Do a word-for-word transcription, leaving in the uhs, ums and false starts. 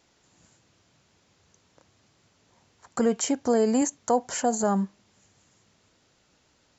включи плейлист топ шазам